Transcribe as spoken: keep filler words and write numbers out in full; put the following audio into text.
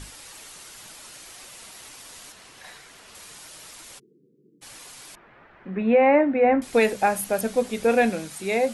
Bien, bien, pues hasta hace poquito renuncié.